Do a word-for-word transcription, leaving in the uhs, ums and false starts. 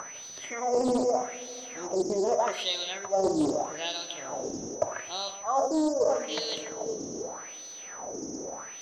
Or say whatever, because I don't care. Um, dude,